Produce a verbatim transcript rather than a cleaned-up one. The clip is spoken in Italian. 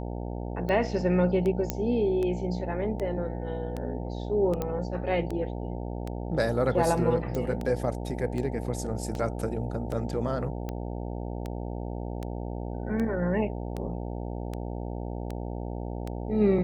Adesso se me lo chiedi così, sinceramente non nessuno, non saprei dirti Beh, allora chi ha la questo dov- morte. dovrebbe farti capire che forse non si tratta di un cantante umano. Ah, ecco. Mm.